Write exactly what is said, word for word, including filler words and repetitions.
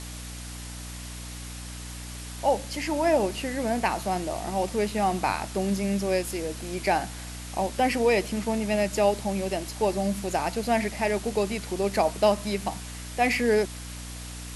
哦，其实我也有去日本的打算的，然后我特别希望把东京作为自己的第一站。哦，但是我也听说那边的交通有点错综复杂，就算是开着 Google 地图都找不到地方。但是